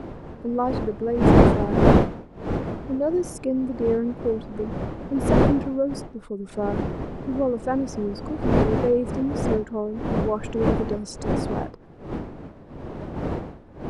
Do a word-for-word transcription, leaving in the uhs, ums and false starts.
and lighted a blaze inside. Another skinned the deer and quartered them, and set them to roast before the fire, and while the venison was cooking they were bathed in the snow torrent and washed away the dust and sweat.